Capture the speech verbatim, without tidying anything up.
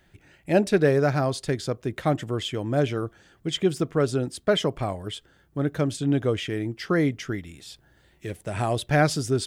And today, the House takes up the controversial measure, which gives the president special powers when it comes to negotiating trade treaties. If the House passes this